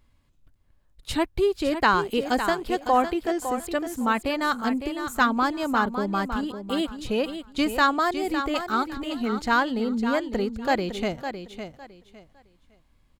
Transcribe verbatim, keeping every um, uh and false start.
છઠ્ઠી ચેતા એ અસંખ્ય કોર્ટિકલ સિસ્ટમ્સ માટેના અંતિમ સામાન્ય માર્ગોમાંથી એક છે જે સામાન્ય રીતે આંખની હિલચાલને નિયંત્રિત કરે છે.